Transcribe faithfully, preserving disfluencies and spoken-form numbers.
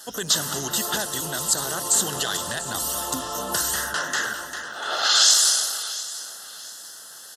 ก็เป็นแชมพูที่แพทย์ผิวหนังสหรัฐส่วนใหญ่แนะนำ